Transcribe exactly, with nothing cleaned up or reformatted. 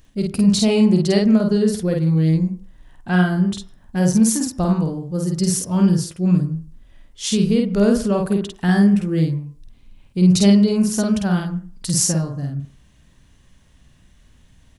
It contained the dead mother's wedding ring, and, as Missus Bumble was a dishonest woman, she hid both locket and ring, intending sometime to sell them.